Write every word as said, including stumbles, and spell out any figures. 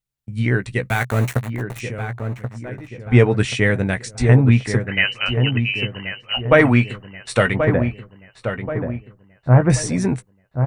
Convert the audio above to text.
year to get back on track, year to get back on track, to be able to share the next ten weeks of the next ten weeks by week, starting today, starting today. And I have a season